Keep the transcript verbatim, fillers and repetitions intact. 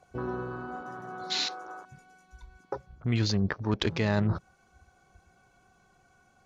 I'm using wood again.